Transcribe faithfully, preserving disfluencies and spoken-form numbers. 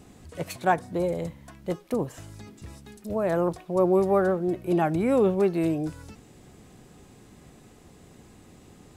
extract the, the tooth. Well, when we were in our youth, we didn't